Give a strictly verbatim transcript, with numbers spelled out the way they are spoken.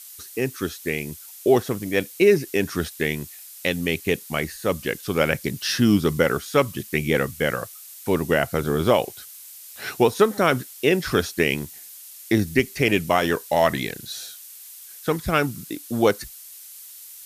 interesting or something that is interesting and make it my subject so that I can choose a better subject and get a better photograph as a result. Well, sometimes interesting is dictated by your audience. Sometimes what's